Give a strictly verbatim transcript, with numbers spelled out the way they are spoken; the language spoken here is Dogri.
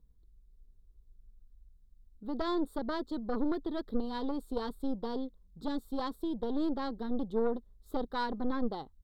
विधान सभा च बहुमत रक्खने आह्‌ले सियासी दल जां सियासी दलें दा गंढ जोड़ सरकार बनांदा ऐ।